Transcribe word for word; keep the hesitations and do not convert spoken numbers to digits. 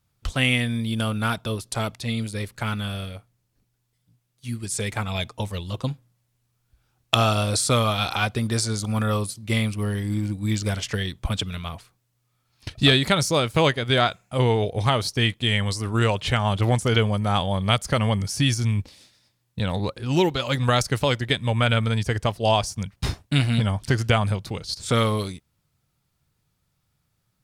playing, you know, not those top teams, they've kind of, you would say, kind of like overlook them. Uh, so I, I think this is one of those games where we, we just got to straight punch them in the mouth. Yeah, you kind of saw it. Felt like the oh, Ohio State game was the real challenge. And once they didn't win that one, that's kind of when the season, you know, a little bit like Nebraska, felt like they're getting momentum, and then you take a tough loss, and then, mm-hmm. you know, takes a downhill twist. So